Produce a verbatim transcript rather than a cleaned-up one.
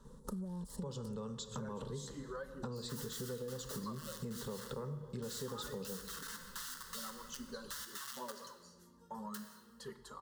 Posen, doncs, amb el ric en la situació d'haver d'escollir entre el tron i la seva esposa.